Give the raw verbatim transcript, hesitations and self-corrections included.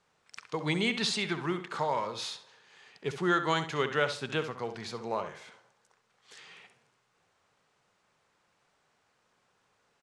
But we need to see the root cause if we are going to address the difficulties of life.